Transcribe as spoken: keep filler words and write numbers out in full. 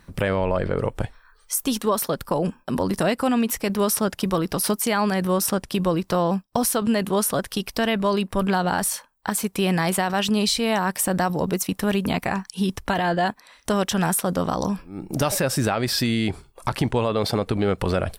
prejavovalo aj v Európe? Z tých dôsledkov. Boli to ekonomické dôsledky, boli to sociálne dôsledky, boli to osobné dôsledky, ktoré boli podľa vás asi tie najzávažnejšie a ak sa dá vôbec vytvoriť nejaká hit paráda toho, čo nasledovalo? Zase asi závisí, akým pohľadom sa na to budeme pozerať.